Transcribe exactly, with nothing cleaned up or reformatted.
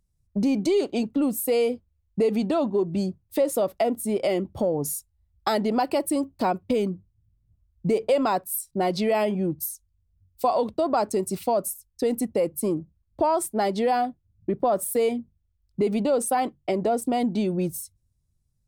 di deal include say davido go be face of M T N Pulse and di marketing campaign dey aim at Nigerian youths. For October twenty-fourth, twenty thirteen, Pulse Nigeria report say davido sign endorsement deal with